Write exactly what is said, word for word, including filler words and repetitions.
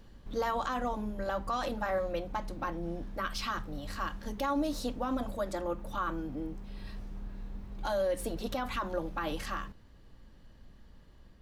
แล้วอารมณ์แล้วก็ environment ปัจจุบันณฉากนี้ค่ะคือแก้วไม่คิดว่ามันควรจะลดความเอ่อสิ่งที่แก้วทำลงไปค่ะ